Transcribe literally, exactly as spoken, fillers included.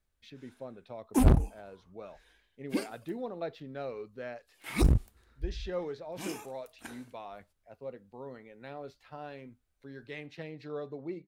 should be fun to talk about as well. Anyway, I do want to let you know that this show is also brought to you by Athletic Brewing, and now it's time for your game changer of the week.